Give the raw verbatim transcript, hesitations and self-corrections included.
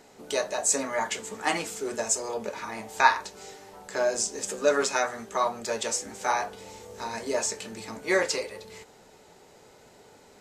get that same reaction from any food that's a little bit high in fat. Because if the liver's having problems digesting the fat, uh, yes, it can become irritated.